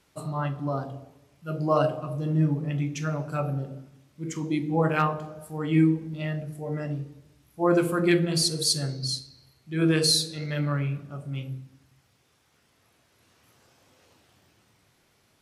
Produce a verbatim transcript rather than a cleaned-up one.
of my blood, the blood of the new and eternal covenant, which will be poured out for you and for many, for the forgiveness of sins. Do this in memory of me.